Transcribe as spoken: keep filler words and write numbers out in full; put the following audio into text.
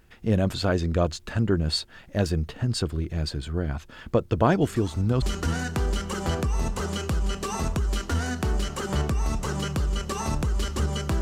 in emphasizing God's tenderness as intensively as his wrath. But the Bible feels no...